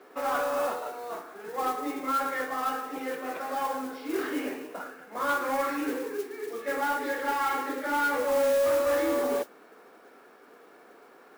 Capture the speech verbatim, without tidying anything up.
वो अपनी माँ के पास थी, एक मरतबा उन चीखी, माँ रोई, उसके बाद देखा